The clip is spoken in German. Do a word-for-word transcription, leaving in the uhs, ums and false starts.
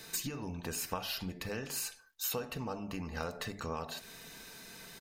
Zur Dosierung des Waschmittels sollte man den Härtegrad